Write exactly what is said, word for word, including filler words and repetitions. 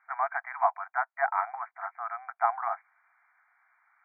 समा खातीर वापरतात त्या आंग वस्त्राचो रंग तांबडो आसता.